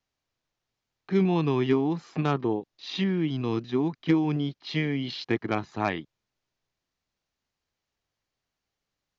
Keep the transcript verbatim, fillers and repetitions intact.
雲の様子など周囲の状況に注意してください。